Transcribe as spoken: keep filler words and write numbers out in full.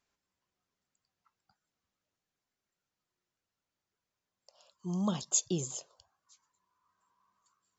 мать из